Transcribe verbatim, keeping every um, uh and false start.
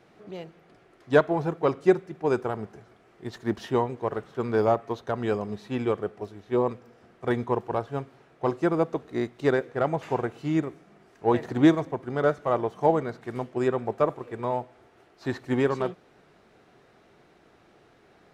Bien. Ya podemos hacer cualquier tipo de trámite. Inscripción, corrección de datos, cambio de domicilio, reposición, reincorporación. Cualquier dato que quiera, queramos corregir o inscribirnos por primera vez para los jóvenes que no pudieron votar porque no se inscribieron. Sí. A